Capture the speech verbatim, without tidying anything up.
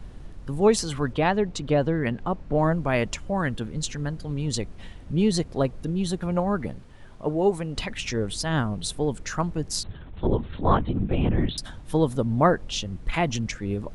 The voices were gathered together and upborne by a torrent of instrumental music, music like the music of an organ, a woven texture of sounds, full of trumpets, full of flaunting banners, full of the march and pageantry of